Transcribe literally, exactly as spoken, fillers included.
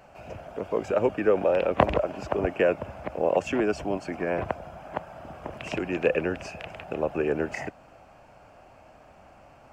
Well, folks, I hope you don't mind. I'm, I'm just going to get, well, I'll show you this once again. I'll show you the innards, the lovely innards.